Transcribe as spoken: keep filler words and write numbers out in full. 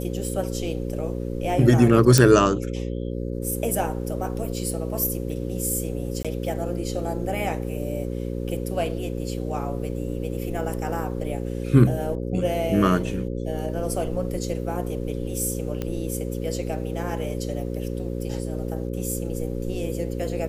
giusto al centro e hai Vedi una una cosa e l'altra. S- Esatto, ma poi ci sono posti bellissimi, c'è il pianoro di Ciol'Andrea che, che tu vai lì e dici wow, vedi, vedi fino alla Calabria, eh, oppure Immagino. eh, non lo so, il Monte Cervati è bellissimo lì, se ti piace camminare ce n'è per tutti, ci sono tantissimi sentieri, se non ti piace camminare